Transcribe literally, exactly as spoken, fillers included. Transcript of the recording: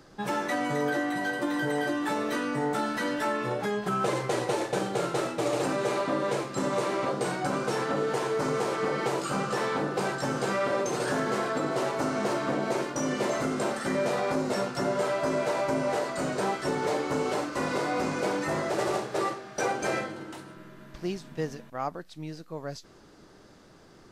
Please visit Robert's Musical Restaurant.